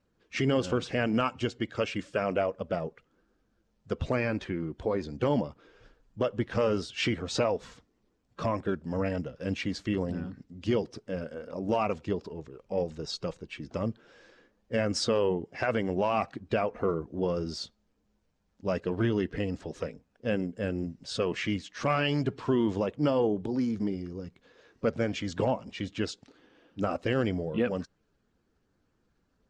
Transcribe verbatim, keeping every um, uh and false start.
She knows yeah. firsthand, not just because she found out about the plan to poison Doma, but because she herself conquered Miranda, and she's feeling yeah. guilt, uh, a lot of guilt over all this stuff that she's done. And so having Locke doubt her was like a really painful thing. And and so she's trying to prove, like, no, believe me, like, but then she's gone. She's just not there anymore. Yep. Once